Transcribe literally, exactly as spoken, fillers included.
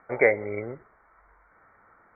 给您。